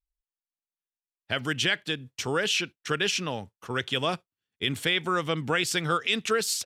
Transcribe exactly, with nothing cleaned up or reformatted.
have rejected traditional curricula in favor of embracing her interests